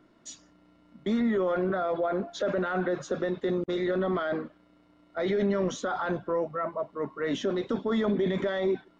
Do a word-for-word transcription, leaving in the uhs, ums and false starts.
billion, uh, seven hundred seventeen million naman, ayun yung sa unprogrammed appropriation. Ito po yung binigay